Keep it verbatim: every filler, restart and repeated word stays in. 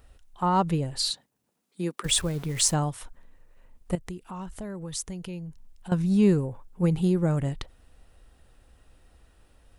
obvious, you persuade yourself, that the author was thinking of you when he wrote it.